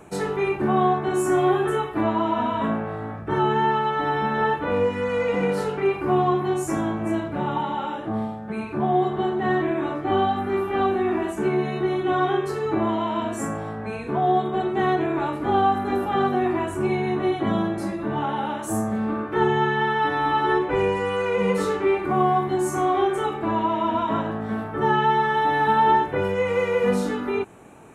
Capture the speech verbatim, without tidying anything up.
To be called the sons of God, that we should be called the sons of God. Behold, what manner of love the Father has given unto us. Behold, what manner of love the Father has given unto us, that we should be called the sons of God, that we should be